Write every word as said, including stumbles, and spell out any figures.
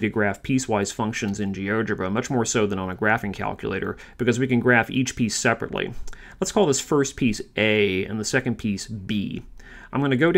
the graph piecewise functions in GeoGebra, much more so than on a graphing calculator, because we can graph each piece separately. Let's call this first piece A and the second piece B. I'm going to go